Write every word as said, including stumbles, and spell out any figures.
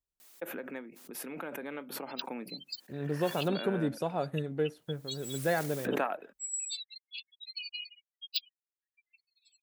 في الاجنبي، بس اللي ممكن اتجنب بصراحه الكوميدي. بالظبط، عندنا الكوميدي بصراحه بس مش زي عندنا يعني. بتاع